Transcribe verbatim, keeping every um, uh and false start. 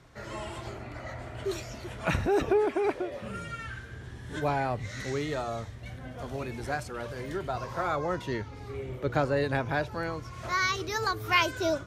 Wow, we uh, avoided disaster right there. You were about to cry, weren't you? Because they didn't have hash browns? I do love fries too.